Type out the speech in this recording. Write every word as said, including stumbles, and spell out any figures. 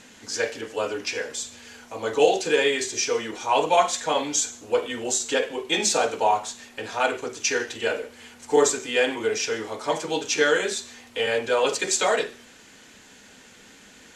executive leather chairs. Uh, my goal today is to show you how the box comes, what you will get inside the box, and how to put the chair together. Of course, at the end we're going to show you how comfortable the chair is, and uh, let's get started.